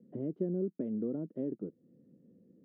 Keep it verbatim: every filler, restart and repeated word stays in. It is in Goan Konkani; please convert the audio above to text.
हें चॅनल पँडोरांत ऍड कर